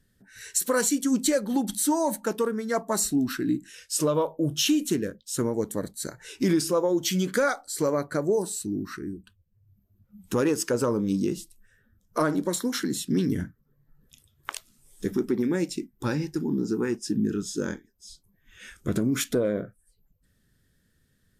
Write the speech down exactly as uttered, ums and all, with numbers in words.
Спросите у тех глупцов, которые меня послушали, слова учителя, самого Творца, или слова ученика, слова кого слушают. Творец сказал им не есть, а они послушались меня. Так вы понимаете, поэтому он называется мерзавец. Потому что